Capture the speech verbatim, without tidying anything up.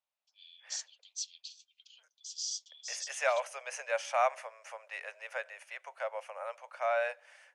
Es ist ja auch so ein bisschen der Charme vom, vom D- in dem Fall D F B-Pokal, aber von anderen Pokal